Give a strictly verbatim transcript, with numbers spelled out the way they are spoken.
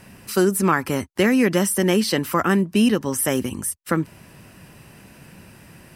Foods Market. They're your destination for unbeatable savings. From